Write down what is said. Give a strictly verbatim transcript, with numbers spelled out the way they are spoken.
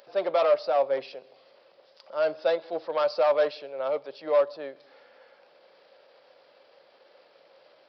Think about our salvation. I'm thankful for my salvation, and I hope that you are too.